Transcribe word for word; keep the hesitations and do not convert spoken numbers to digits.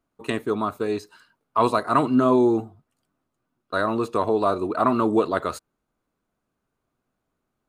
Can't Feel My Face. I was like, I don't know. Like, I don't listen to a whole lot of the. I don't know what like a